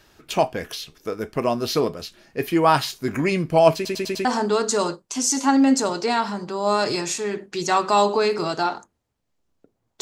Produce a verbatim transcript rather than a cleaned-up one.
topics that they put on the syllabus. If you ask the Green Party, 很多酒，其实它那边酒店很多也是比较高规格的。